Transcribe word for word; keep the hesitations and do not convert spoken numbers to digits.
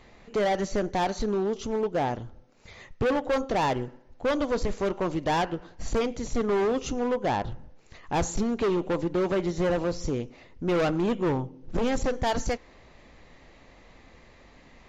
terá de sentar-se no último lugar. Pelo contrário, quando você for convidado, sente-se no último lugar. Assim, quem o convidou vai dizer a você: meu amigo, venha sentar-se aqui.